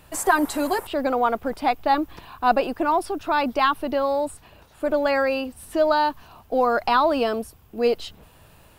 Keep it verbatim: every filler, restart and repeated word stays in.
On tulips, you're going to want to protect them, uh, but you can also try daffodils, fritillary, scilla, or alliums, which